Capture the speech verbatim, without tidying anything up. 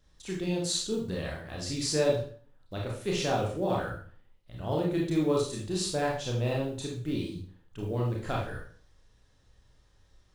Mister Dance stood there, as he said, like a fish out of water, and all he could do was to dispatch a man to B to warn the cutter.